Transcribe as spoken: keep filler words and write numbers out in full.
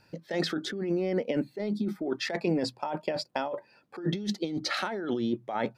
Thanks for tuning in, and thank you for checking this podcast out, produced entirely by